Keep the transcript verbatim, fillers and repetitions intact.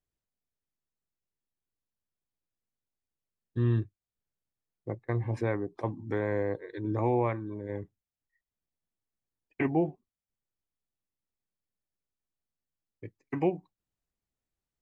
امم مكانها ثابت. طب آه، اللي هو التربو. التربو.